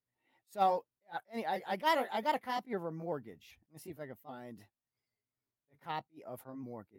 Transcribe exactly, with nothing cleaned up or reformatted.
So uh, any, I, I got a, I got a copy of her mortgage. Let me see if I can find a copy of her mortgage.